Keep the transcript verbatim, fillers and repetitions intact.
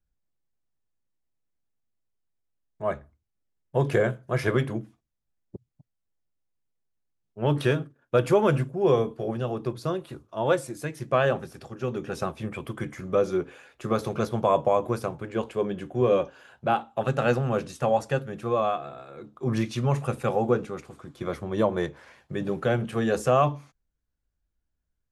Ouais. Ok, moi je sais pas du tout. Ok. Bah tu vois, moi du coup, euh, pour revenir au top cinq en vrai c'est c'est vrai que c'est pareil, en fait c'est trop dur de classer un film, surtout que tu le bases, euh, tu bases ton classement par rapport à quoi, c'est un peu dur, tu vois, mais du coup, euh, bah en fait t'as raison, moi je dis Star Wars quatre mais tu vois, euh, objectivement je préfère Rogue One, tu vois, je trouve que qui est vachement meilleur, mais, mais donc quand même, tu vois, il y a ça.